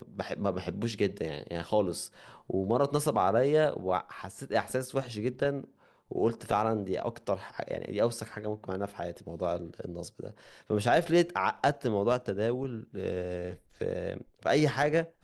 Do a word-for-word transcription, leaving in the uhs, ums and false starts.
بحب ما بحبوش جدا يعني يعني خالص. ومره اتنصب عليا وحسيت احساس وحش جدا. وقلت فعلا دي اكتر ح... يعني دي اوسخ حاجه ممكن اعملها في حياتي، موضوع ال- النصب ده. فمش عارف ليه اتعقدت من موضوع التداول آه، في في اي حاجه.